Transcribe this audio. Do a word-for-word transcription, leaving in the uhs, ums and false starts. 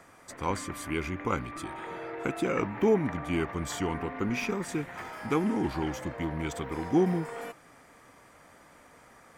остался в свежей памяти, хотя дом, где пансион тот помещался, давно уже уступил место другому.